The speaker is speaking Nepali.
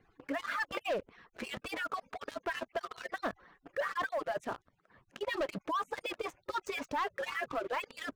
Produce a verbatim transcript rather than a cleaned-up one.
ग्राहकले फिर्ती रकम पुनः प्राप्त गर्न गाह्रो हुँदछ किनभने पसलले त्यस्तो चेष्टा ग्राहकहरूलाई